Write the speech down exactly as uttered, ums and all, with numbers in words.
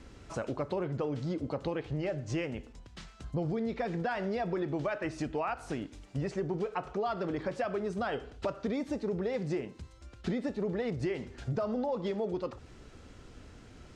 у которых долги, у которых нет денег. Но вы никогда не были бы в этой ситуации, если бы вы откладывали хотя бы, не знаю, по тридцать рублей в день. тридцать рублей в день. Да многие могут откладывать.